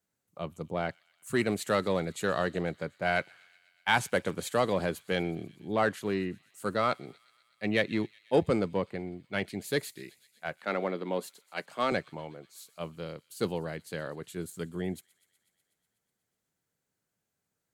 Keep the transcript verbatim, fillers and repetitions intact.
of the Black freedom struggle, and it's your argument that that aspect of the struggle has been largely forgotten. And yet you open the book in nineteen sixty at kind of one of the most iconic moments of the civil rights era, which is the Greensboro